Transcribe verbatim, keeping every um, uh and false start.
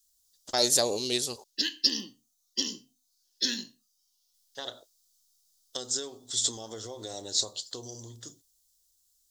faz o mesmo. Cara, antes eu costumava jogar, né? Só que tomou muito